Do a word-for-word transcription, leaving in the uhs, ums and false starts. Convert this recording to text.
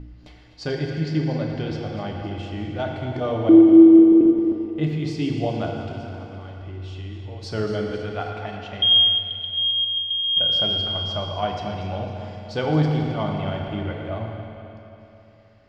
So if you see one that does have an I P issue, that can go away. If you see one that doesn't have an I P issue, also remember that that can change. That sellers can't sell the item anymore. So always keep an eye on the I P radar.